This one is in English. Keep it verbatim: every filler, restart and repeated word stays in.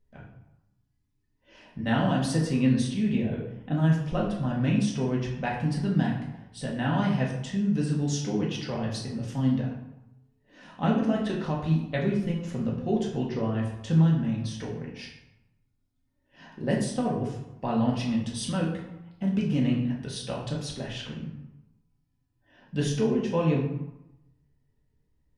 Now I'm sitting in the studio and I've plugged my main storage back into the Mac, so now I have two visible storage drives in the Finder. I would like to copy everything from the portable drive to my main storage. Let's start off by launching into Smoke and beginning at the Startup splash screen. The storage volume